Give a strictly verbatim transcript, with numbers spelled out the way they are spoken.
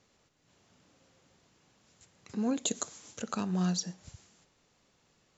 мультик про камазы